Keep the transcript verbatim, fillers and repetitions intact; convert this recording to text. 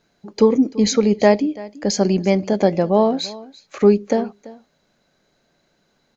Nocturn i solitari que s'alimenta de llavors, fruita.